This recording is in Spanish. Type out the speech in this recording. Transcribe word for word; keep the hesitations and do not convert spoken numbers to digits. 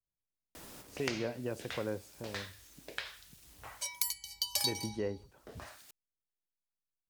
Sí, ya, ya sé cuál es, eh, de D J.